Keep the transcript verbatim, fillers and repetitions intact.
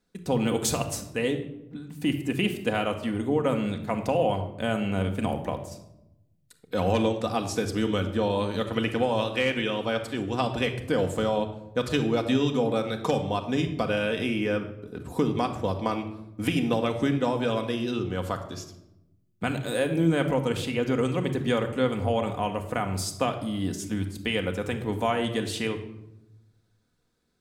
tolv nu också att det är femtio femtio här att Djurgården kan ta en finalplats. Jag håller inte alls det som är omöjligt. Jag, jag kan väl lika bra redogöra vad jag tror här direkt då. För jag, jag tror att Djurgården kommer att nypa det i eh, sju matcher. Att man vinner den sjunde avgörande i Umeå faktiskt. Men eh, nu när jag pratar kedjor, undrar om inte Björklöven har den allra främsta i slutspelet. Jag tänker på Weigel, Schill.